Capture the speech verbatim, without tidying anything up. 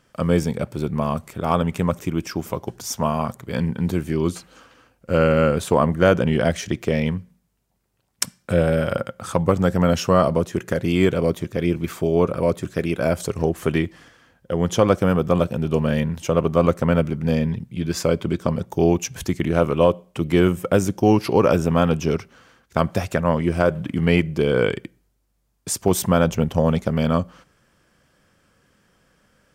اميزنج ابيزود معك. العالم يمكن ما كتير بتشوفك وبتسمعك بانترفيوز uh, so I'm glad and you actually came. uh, خبرنا كمان شوي about your career, about your career before, about your career after hopefully. uh, وإن شاء الله كمان بتضلك in the domain. إن شاء الله بتضلك كمان بلبنان. You decide to become a coach. بفتكر you have a lot to give as a coach or as a manager. كنت عم تحكي عنه you had you made uh, sports management هون كمان.